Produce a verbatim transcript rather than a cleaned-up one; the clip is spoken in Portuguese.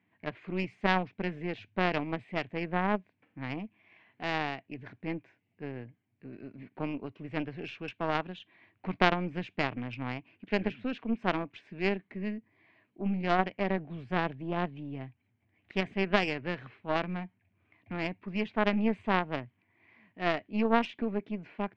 a fruição, os prazeres para uma certa idade, não é? Uh, e de repente, uh, uh, como, utilizando as suas palavras, cortaram-nos as pernas, não é? E portanto as pessoas começaram a perceber que o melhor era gozar dia a dia, que essa ideia da reforma, não é, podia estar ameaçada. Uh, e eu acho que houve aqui, de facto,